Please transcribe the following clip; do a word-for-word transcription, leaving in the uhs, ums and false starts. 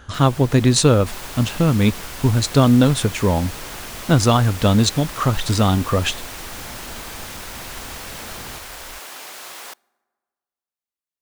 have what they deserve, and Hermie, who has done no such wrong as I have done, is not crushed as I am crushed.